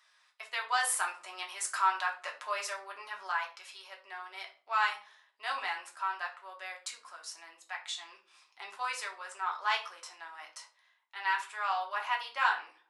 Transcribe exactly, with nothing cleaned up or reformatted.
If there was something in his conduct that Poyser wouldn't have liked if he had known it, why, no man's conduct will bear too close an inspection, and Poyser was not likely to know it. And after all, what had he done?